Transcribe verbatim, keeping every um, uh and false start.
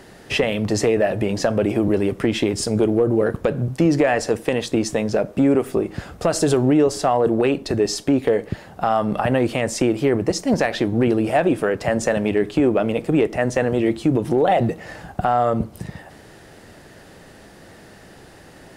Shame to say that, being somebody who really appreciates some good word work, but these guys have finished these things up beautifully. Plus there's a real solid weight to this speaker. Um, I know you can't see it here, but this thing's actually really heavy for a ten centimeter cube. I mean, it could be a ten centimeter cube of lead. Um,